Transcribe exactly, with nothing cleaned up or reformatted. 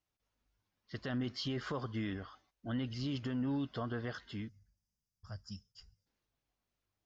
C'est un métier fort dur, on exige de nous tant de vertus… pratiques.